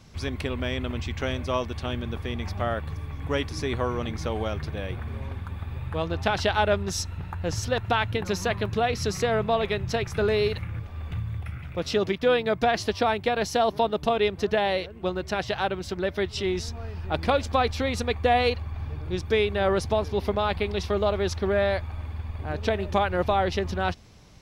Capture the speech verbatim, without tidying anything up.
She's in Kilmainham and she trains all the time in the Phoenix Park. Great to see her running so well today. Well, Natasha Adams has slipped back into second place, so Sarah Mulligan takes the lead. But she'll be doing her best to try and get herself on the podium today. Will Natasha Adams from Lifford. She's uh, coached by Teresa McDade, who's been uh, responsible for Mark English for a lot of his career. Uh, training partner of Irish International.